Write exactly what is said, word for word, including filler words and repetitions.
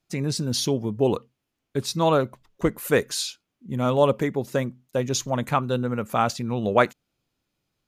isn't a silver bullet. It's not a quick fix. You know, a lot of people think they just want to come to intermittent fasting and all the weight